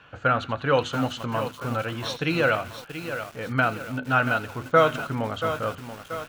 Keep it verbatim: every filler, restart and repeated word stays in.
referensmaterial så måste man kunna registrera eh, men, när människor föds och hur många som föds